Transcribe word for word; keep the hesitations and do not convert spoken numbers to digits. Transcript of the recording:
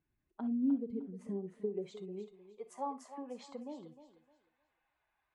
I knew that it would sound foolish to you. It sounds foolish to me.